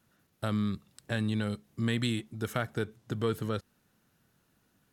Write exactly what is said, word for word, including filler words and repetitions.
Um, and, you know, maybe the fact that the both of us